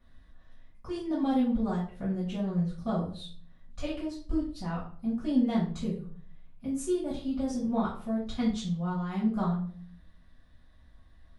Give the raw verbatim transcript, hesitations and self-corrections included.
Clean the mud and blood from the gentleman's clothes. Take his boots out, and clean them too, and see that he doesn't want for attention while I am gone."